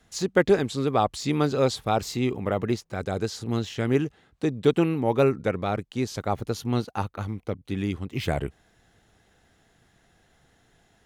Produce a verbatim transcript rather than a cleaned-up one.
ژِ پٮ۪ٹھٕ أمہِ سٕنٛزِ واپسی منٛز ٲس فارسی عمرا بٔڑِس تعدادَس منٛز شٲمِل تہٕ دِیُتن مۄغل دربار کِس ثقافتَس منٛز اکھ اہم تبدیلی ہُنٛد اِشارٕ۔